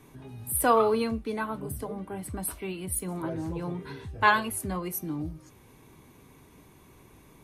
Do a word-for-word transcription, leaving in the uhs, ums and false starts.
So, yung pinaka gusto kong Christmas tree is yung ano, yung parang snowy snow.